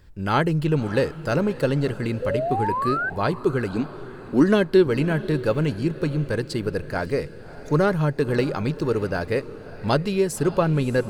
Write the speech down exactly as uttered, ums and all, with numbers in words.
நாடெங்கிலும் உள்ள தலைமைக் கலைஞர்களின் படைப்புகளுக்கு வாய்ப்புகளையும், உள்நாட்டு, வெளிநாட்டு கவன ஈர்ப்பையும் பெறச் செய்வதற்காக ஹுனார் ஹாட்டுகளை அமைத்து வருவதாக மத்திய சிறுபான்மையினர்